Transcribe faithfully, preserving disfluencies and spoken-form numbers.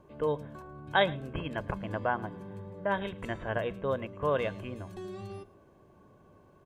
ito ay hindi napakinabangan dahil pinasara ito ni Cory Aquino.